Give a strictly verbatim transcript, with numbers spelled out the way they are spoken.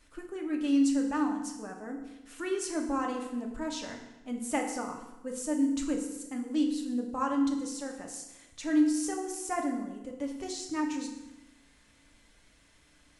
quickly regains her balance, however, frees her body from the pressure, and sets off with sudden twists and leaps from the bottom to the surface, turning so suddenly that the fish snatcher's